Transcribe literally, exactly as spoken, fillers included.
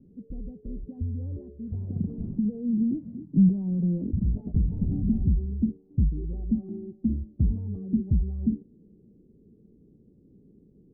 Baby Gabriel.